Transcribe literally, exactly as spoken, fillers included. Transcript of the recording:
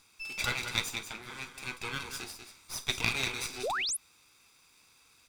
You try to get nice and excited, take dinner, this is spaghetti, and this is